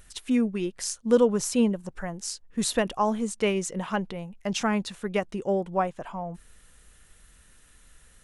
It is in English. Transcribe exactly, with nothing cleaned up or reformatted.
few weeks, little was seen of the prince, who spent all his days in hunting and trying to forget the old wife at home.